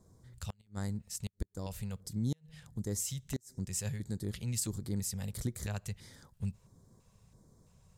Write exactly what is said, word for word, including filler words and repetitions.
kann ich mein Snippet daraufhin optimieren und er sieht es und es erhöht natürlich in die Suchergebnisse meine Klickrate und